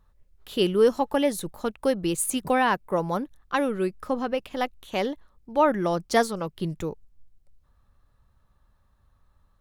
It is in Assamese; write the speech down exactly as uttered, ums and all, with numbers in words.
খেলুৱৈসকলে জোখতকৈ বেছি কৰা আক্ৰমণ আৰু ৰুক্ষভাৱে খেলা খেল বৰ লজ্জাজনক কিন্তু